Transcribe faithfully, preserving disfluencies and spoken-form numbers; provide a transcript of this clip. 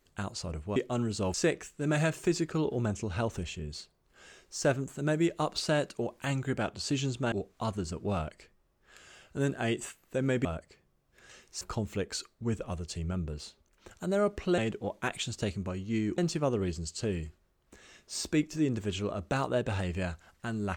outside of work. Be unresolved. Sixth, they may have physical or mental health issues. Seventh, they may be upset or angry about decisions made or others at work. And then eighth, they may be work. conflicts with other team members. And there are plenty or actions taken by you, plenty of other reasons too. Speak to the individual about their behaviour and lack